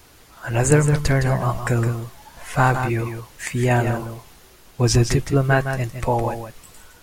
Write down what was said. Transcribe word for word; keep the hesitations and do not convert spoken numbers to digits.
Another maternal uncle, Fabio Fiallo, was a diplomat and poet.